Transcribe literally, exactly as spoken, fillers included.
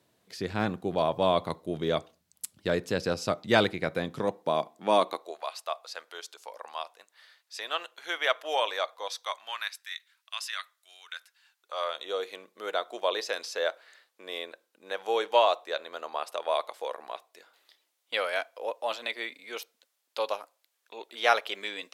hän kuvaa vaakakuvia, ja itse asiassa jälkikäteen kroppaa vaakakuvasta sen pystyformaatin. Siinä on hyviä puolia, koska monesti asiakkuudet, joihin myydään kuvalisenssejä, niin ne voi vaatia nimenomaan sitä vaakaformaattia. Joo, ja on se niinku just tota jälkimyyntiä